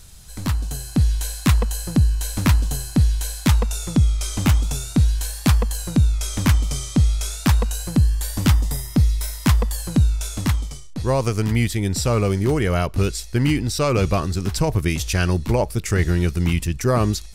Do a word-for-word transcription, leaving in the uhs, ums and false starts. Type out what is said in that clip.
Rather than muting and soloing the audio outputs, the mute and solo buttons at the top of each channel block the triggering of the muted drums